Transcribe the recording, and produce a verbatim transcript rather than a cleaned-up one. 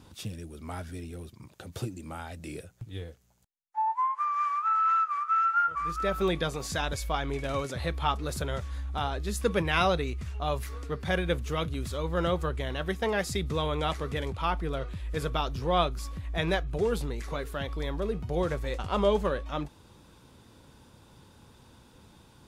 It was my video. It was completely my idea. Yeah. This definitely doesn't satisfy me, though, as a hip-hop listener. Uh, just the banality of repetitive drug use over and over again. Everything I see blowing up or getting popular is about drugs, and that bores me, quite frankly. I'm really bored of it. I'm over it. I'm